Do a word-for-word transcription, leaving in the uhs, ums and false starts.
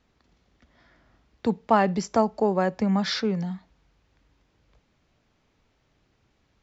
тупая бестолковая ты машина